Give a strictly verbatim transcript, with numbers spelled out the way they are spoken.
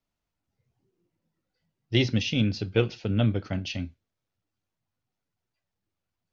These machines are built for number crunching.